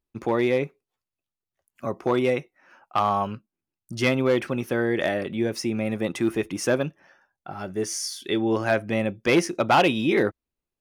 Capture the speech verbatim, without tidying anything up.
Poirier or Poirier. Um, January twenty-third at U F C Main Event two fifty-seven. Uh, this it will have been a basic about a year